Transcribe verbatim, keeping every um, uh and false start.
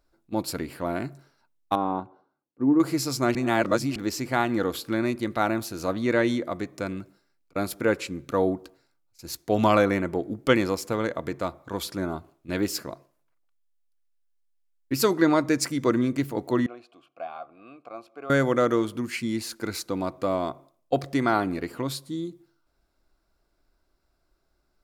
moc rychle a průduchy se snaží najít vysychání rostliny, tím pádem se zavírají, aby ten transpirační proud se zpomalili nebo úplně zastavili, aby ta rostlina nevyschla. Když jsou klimatické podmínky v okolí listu správný, transpiruje voda do vzduší skrz stomata optimální rychlostí